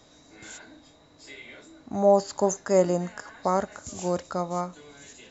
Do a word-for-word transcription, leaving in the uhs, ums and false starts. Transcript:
moscow calling парк горького